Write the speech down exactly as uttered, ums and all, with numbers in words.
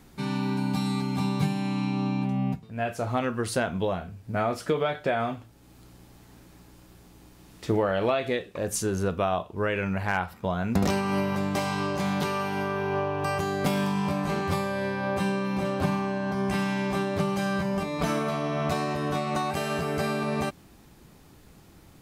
And that's one hundred percent blend. Now let's go back down to where I like it. This is about right under half blend.